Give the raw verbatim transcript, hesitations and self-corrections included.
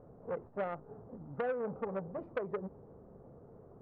It's uh, very important at this stage.